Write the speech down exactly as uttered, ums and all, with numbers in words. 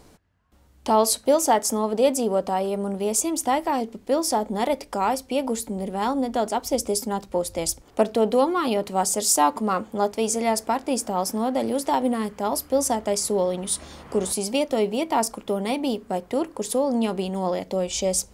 Talsu pilsētas novada iedzīvotājiem un viesiem staigājot pa pilsētu nereti kājas piegurst un ir vēlme nedaudz apsēsties un atpūsties. Par to domājot vasaras sākumā, Latvijas zaļās partijas Talsu nodaļa uzdāvināja Talsu pilsētai soliņus, kurus izvietoja vietās, kur to nebija, vai tur, kur soliņi jau bija nolietojušies.